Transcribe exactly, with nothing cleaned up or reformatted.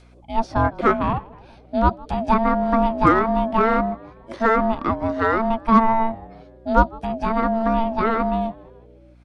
ये सोठा है मुक्त जन्म है जान ज्ञान खाने अगहान कर, मुक्त जन्म है जाने